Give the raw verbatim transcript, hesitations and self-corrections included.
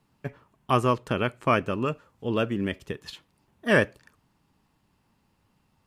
azaltarak faydalı olabilmektedir. Evet.